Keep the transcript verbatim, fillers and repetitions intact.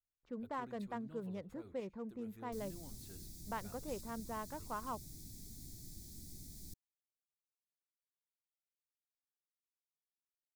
Chúng ta cần tăng cường nhận thức về thông tin sai lệch. Bạn có thể tham gia các khóa học